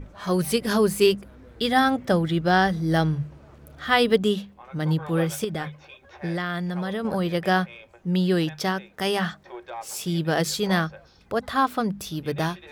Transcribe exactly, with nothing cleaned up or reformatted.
ꯍꯧꯖꯤꯛ ꯍꯧꯖꯤꯛ ꯏꯔꯥꯡ ꯇꯧꯔꯤꯕ ꯂꯝ ꯍꯥꯏꯕꯗꯤ ꯃꯅꯤꯄꯨꯔ ꯑꯁꯤꯗ ꯂꯥꯟꯅ ꯃꯔꯝ ꯑꯣꯏꯔꯒ ꯃꯤꯑꯣꯏ ꯆꯥ ꯀꯌꯥ ꯁꯤꯕ ꯑꯁꯤꯅ ꯄꯣꯠꯊꯥꯐꯝ ꯊꯤꯕꯗ